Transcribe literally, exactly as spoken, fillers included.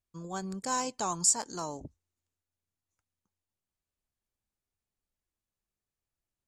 行運街盪失路